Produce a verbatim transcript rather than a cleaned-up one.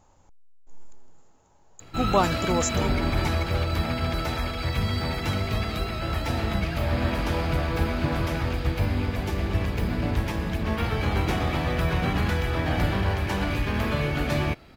Кубань просто.